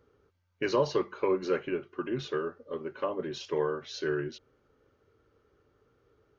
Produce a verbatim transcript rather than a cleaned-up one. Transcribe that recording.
He is also co-executive producer of the Comedy Store series.